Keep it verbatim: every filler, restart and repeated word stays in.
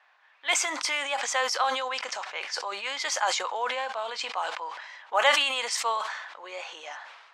Listen to the episodes on your weaker topics or use us as your audio biology Bible. Whatever you need us for, we are here.